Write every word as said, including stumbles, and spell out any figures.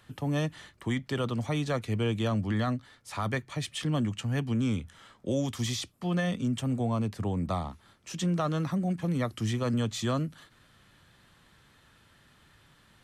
통해 도입되려던 화이자 개별 계약 물량 사백팔십칠만 육천 회분이 오후 두 시 십 분에 인천공항에 들어온다. 추진단은 항공편이 약 두 시간여 지연